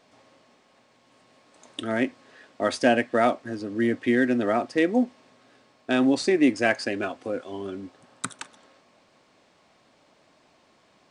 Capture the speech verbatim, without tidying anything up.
Alright, our static route has reappeared in the route table, and we'll see the exact same output on